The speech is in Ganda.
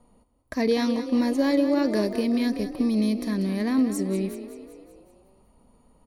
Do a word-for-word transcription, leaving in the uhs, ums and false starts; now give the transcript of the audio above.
Kalyango ku mazaalibwa ge ag'emyaka ekkumi n'etaano yalambuzibwa ebifo